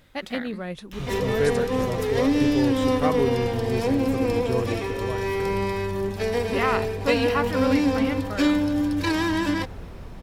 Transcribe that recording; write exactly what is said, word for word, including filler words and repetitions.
At term. any rate, it would be favorite. People should probably be using for the majority of their life. Yeah, but you have to really plan for it.